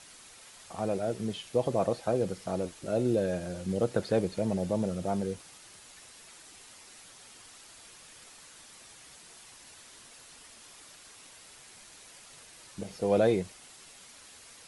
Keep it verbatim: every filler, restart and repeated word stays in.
على الاقل مش باخد على الراس حاجه، بس على الاقل آه، مرتب ثابت، فاهم؟ انا ضامن انا بعمل ايه. بس هو قليل.